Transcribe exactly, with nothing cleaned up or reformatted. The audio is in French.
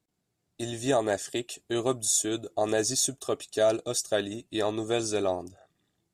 Il vit en Afrique, Europe du Sud, en Asie subtropicale, Australie et en Nouvelle-Zélande.